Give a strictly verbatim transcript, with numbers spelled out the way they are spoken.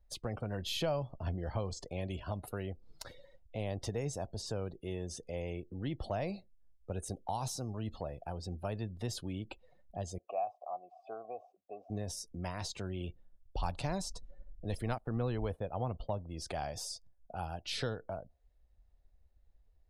Sprinkler Nerds Show. I'm your host, Andy Humphrey, and today's episode is a replay, but it's an awesome replay. I was invited this week as a guest on the Service Business Mastery podcast, and if you're not familiar with it, I want to plug these guys. Uh, Chur- uh,